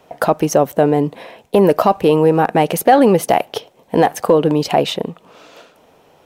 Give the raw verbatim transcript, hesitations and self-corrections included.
copies of them, and in the copying we might make a spelling mistake, and that's called a mutation.